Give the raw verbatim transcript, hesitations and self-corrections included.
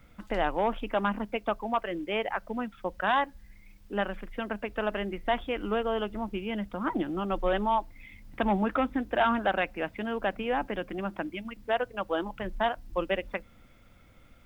pedagógica, más respecto a cómo aprender, a cómo enfocar la reflexión respecto al aprendizaje luego de lo que hemos vivido en estos años, ¿no? No podemos, estamos muy concentrados en la reactivación educativa, pero tenemos también muy claro que no podemos pensar volver exactamente